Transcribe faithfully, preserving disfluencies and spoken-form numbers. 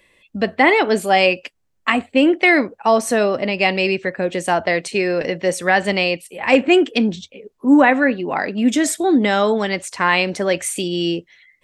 But then it was like, I think they're also, and again, maybe for coaches out there too, if this resonates, I think in whoever you are, you just will know when it's time to like see